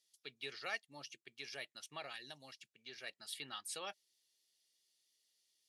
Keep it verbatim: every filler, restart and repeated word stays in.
поддержать, можете поддержать нас морально, можете поддержать нас финансово.